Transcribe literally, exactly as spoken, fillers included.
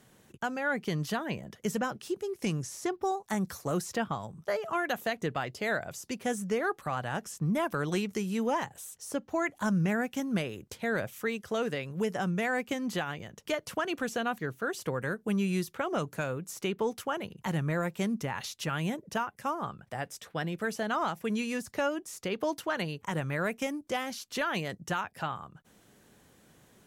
American Giant is about keeping things simple and close to home. They aren't affected by tariffs because their products never leave the U S. Support American-made, tariff-free clothing with American Giant. Get twenty percent off your first order when you use promo code staple twenty at american giant dot com. That's twenty percent off when you use code staple twenty at american giant dot com.